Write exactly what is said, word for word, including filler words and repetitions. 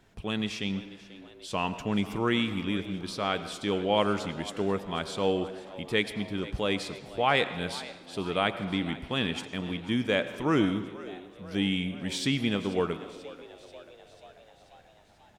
Plenishing. Psalm twenty-three, he leadeth me beside the still waters, he restoreth my soul. He takes me to the place of quietness so that I can be replenished, and we do that through the receiving of the Word of God.